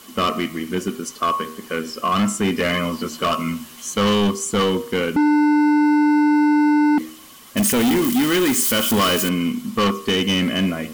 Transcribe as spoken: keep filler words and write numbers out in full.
thought we'd revisit this topic because honestly Daniel's just gotten so, so good. And so you, you really specialize in both day game and night